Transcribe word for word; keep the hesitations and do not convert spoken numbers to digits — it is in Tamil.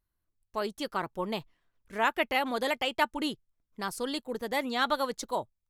பைத்தியக்காரப் பொண்ணே, ராக்கெட்ட மொதல்ல டைட்டா புடி. நான் சொல்லிக் கொடுத்தத ஞாபகம் வச்சுக்கோ.